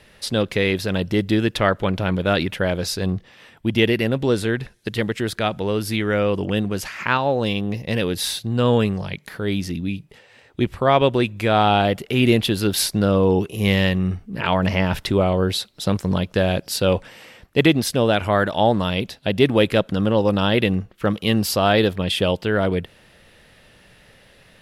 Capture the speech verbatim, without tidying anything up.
snow caves, and I did do the tarp one time without you, Travis, and we did it in a blizzard. The temperatures got below zero. The wind was howling, and it was snowing like crazy. We we probably got eight inches of snow in an hour and a half, two hours, something like that. So it didn't snow that hard all night. I did wake up in the middle of the night, and from inside of my shelter, I would